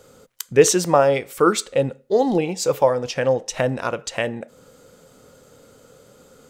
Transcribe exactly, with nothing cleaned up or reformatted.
This is my first and only, so far on the channel, ten out of ten.